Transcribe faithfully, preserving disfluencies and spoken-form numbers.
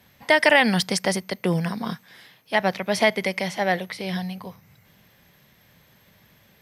Aika rennosti sitä sitten duunaamaan. Jäpät rupesi heti tekemään sävellyksiä ihan niin kuin